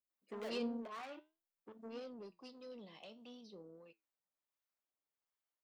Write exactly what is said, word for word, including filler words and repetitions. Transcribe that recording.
Chú Định Yên đấy, Chú Yên với Quy Nhơn là em đi rồi.